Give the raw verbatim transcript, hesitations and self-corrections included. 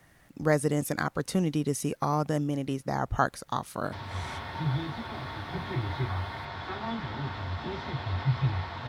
residents an opportunity to see all the amenities that our parks offer.